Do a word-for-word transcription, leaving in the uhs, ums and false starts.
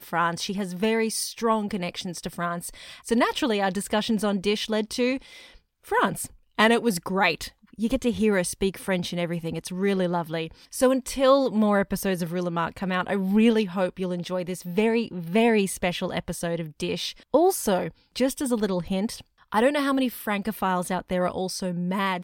France. She has very strong connections to France. So naturally, our discussions on Dish led to France. And it was great. You get to hear her speak French and everything. It's really lovely. So until more episodes of Rue La Marque come out, I really hope you'll enjoy this very, very special episode of Dish. Also, just as a little hint, I don't know how many Francophiles out there are also mad